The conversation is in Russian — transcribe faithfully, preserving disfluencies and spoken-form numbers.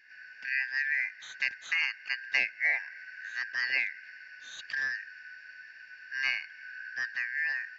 Забери, скрой, не, подавай.